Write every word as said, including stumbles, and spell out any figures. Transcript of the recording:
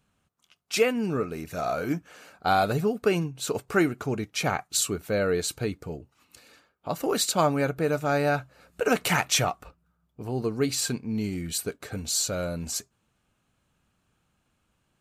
Generally, though, uh, they've all been sort of pre-recorded chats with various people. I thought it's time we had a bit of a uh, bit of a catch-up with all the recent news that concerns